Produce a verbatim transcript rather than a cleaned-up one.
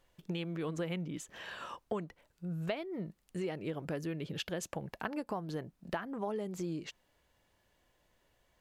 nehmen wir unsere Handys. Und wenn Sie an Ihrem persönlichen Stresspunkt angekommen sind, dann wollen Sie